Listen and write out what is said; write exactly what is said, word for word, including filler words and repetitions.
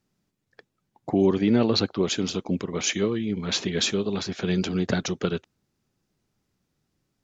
Coordina les actuacions de comprovació i investigació de les diferents unitats operatives.